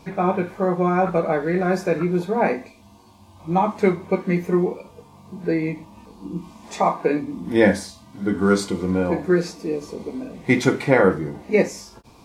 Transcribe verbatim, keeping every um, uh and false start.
about it for a while, but I realized that he was right. Not to put me through the chopping. Yes, the grist of the mill. The grist, yes, of the mill. He took care of you. Yes.